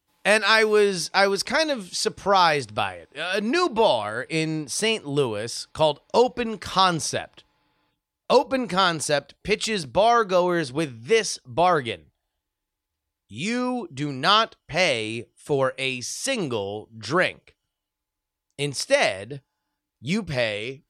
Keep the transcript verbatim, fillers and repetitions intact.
And I was I was kind of surprised by it. A new bar in Saint Louis called Open Concept. Open Concept pitches bar goers with this bargain. You do not pay for a single drink. Instead, you pay